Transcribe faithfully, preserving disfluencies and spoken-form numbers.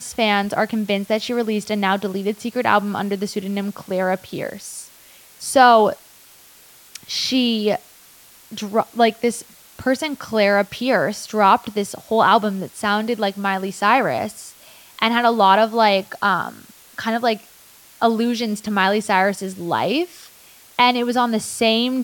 fans are convinced that she released a now deleted secret album under the pseudonym Clara Pierce. So she, dro- like this person, Clara Pierce, dropped this whole album that sounded like Miley Cyrus and had a lot of like, um, kind of like allusions to Miley Cyrus's life. And it was on the same